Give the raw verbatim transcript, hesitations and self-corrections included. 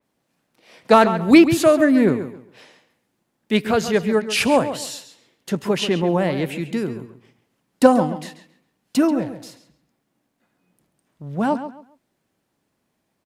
God weeps over you because of your choice to push him away. If you do, don't do it. Well,